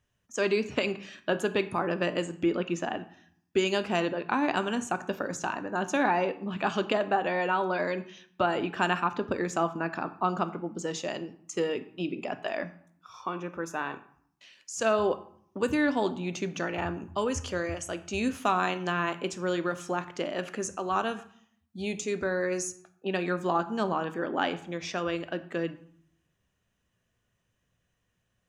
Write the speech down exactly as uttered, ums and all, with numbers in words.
So I do think that's a big part of it, is be like you said, being okay to be like, all right, I'm going to suck the first time, and that's all right. Like, I'll get better and I'll learn, but you kind of have to put yourself in that com- uncomfortable position to even get there. one hundred percent. So with your whole YouTube journey, I'm always curious, like, do you find that it's really reflective? Because a lot of YouTubers, you know, you're vlogging a lot of your life and you're showing a good